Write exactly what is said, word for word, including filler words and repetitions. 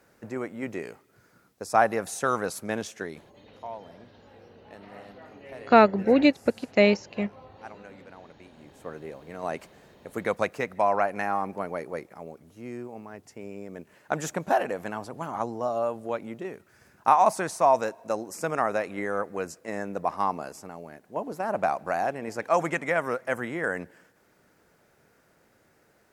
to do what you do. This idea of service, ministry, calling, and then как будет по-китайски? I don't know you, but I want to beat you, sort of deal. You know, like if we go play kickball right now, I'm going, wait, wait, I want you on my team, and I'm just competitive. And I was like, wow, I love what you do. I also saw that the seminar that year was in the Bahamas, and I went, what was that about, Brad? And he's like, oh, we get together every year, and